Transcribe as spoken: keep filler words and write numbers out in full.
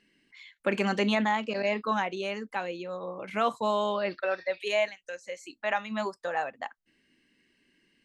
porque no tenía nada que ver con Ariel, cabello rojo, el color de piel, entonces sí, pero a mí me gustó, la verdad.